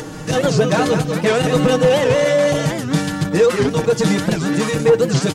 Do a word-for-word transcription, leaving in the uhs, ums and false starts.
Gato jangado, que olha no pandeiro. Eu que nunca tive pressa, tive medo de ser